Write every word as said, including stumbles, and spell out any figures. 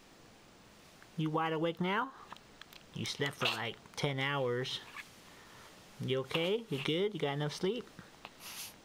You wide awake now? You slept for like ten hours. You okay? You good? You got enough sleep?